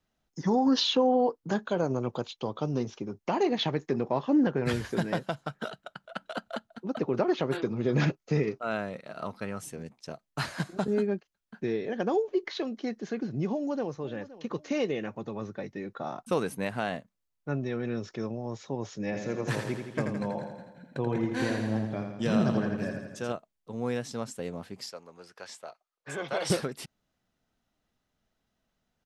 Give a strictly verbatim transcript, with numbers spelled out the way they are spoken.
幼少だからなのかちょっとわかんないんですけど、誰が喋ってんのかわかんなくなるんですよね。待って、これ誰喋ってんのみたいになって。はい。あわかりますよ、めっちゃ。これが来て、なんかノンフィクション系ってそれこそ日本語でもそうじゃないですか。結構丁寧な言葉遣いというか、そうですね、はい。なんで読めるんですけども、そうですね。それこそフィクションのストーリー系のなんか、いやなんだこれみたいな。めっちゃ思い出しました、今、フィクションの難しさ。そう誰喋って